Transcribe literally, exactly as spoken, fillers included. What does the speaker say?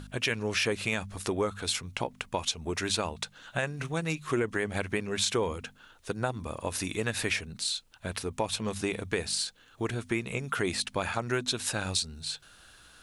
a general shaking up of the workers from top to bottom would result, and when equilibrium had been restored, the number of the inefficients at the bottom of the abyss would have been increased by hundreds of thousands.